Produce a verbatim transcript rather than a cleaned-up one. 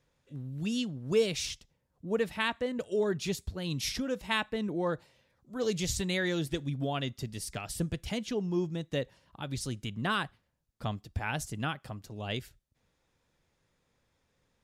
we wished would have happened, or just plain should have happened, or really just scenarios that we wanted to discuss. Some potential movement that obviously did not come to pass, did not come to life.